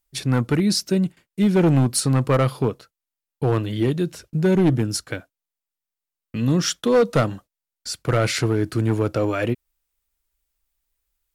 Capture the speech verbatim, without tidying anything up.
на пристань и вернуться на пароход. Он едет до Рыбинска. «Ну что там?» – спрашивает у него товарищ.